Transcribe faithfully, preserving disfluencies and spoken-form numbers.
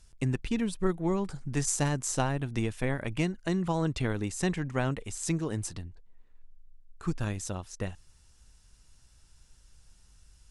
In the Petersburg world, this sad side of the affair again involuntarily centered around a single incident: Kutaisov's death.